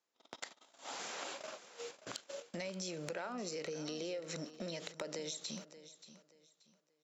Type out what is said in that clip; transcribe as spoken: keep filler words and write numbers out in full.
найди в браузере лев нет подожди